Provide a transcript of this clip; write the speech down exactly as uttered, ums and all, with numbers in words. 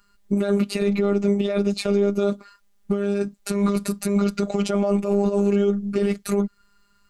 Ben bir kere gördüm, bir yerde çalıyordu. Böyle tıngırtı tıngırtı kocaman davula vuruyor elektro.